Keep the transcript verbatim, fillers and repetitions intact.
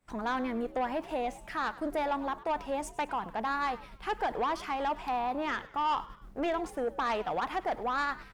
ของเราเนี่ยมีตัวให้เทสค่ะคุณเจลองรับตัวเทสไปก่อนก็ได้ถ้าเกิดว่าใช้แล้วแพ้เนี่ยก็ไม่ต้องซื้อไปแต่ว่าถ้าเกิดว่า